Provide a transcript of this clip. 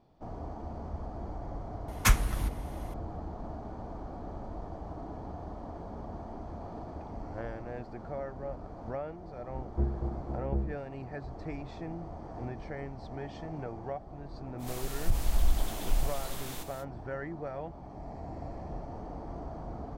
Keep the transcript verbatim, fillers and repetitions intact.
And as the car run, runs, I don't, I don't feel any hesitation in the transmission, no roughness in the motor. The throttle responds very well.